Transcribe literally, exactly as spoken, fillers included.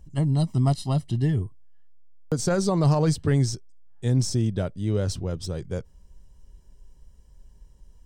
There's nothing much left to do. It says on the Holly Springs N C dot U S website that